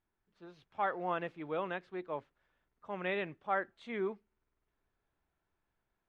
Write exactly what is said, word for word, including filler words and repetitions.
So this is part one, if you will. Next week I'll culminate in part two.